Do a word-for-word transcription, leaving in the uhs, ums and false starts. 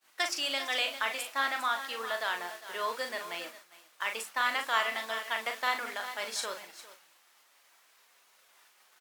ശീലങ്ങളെ അടിസ്ഥാനമാക്കിയുള്ളതാണ് രോഗനിർണയം, അടിസ്ഥാന കാരണങ്ങൾ കണ്ടെത്താനുള്ള പരിശോധന.